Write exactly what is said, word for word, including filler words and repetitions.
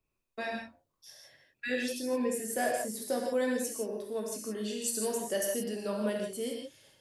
Ouais. Ouais, justement, mais c'est ça, c'est tout un problème aussi qu'on retrouve en psychologie, justement, cet aspect de normalité.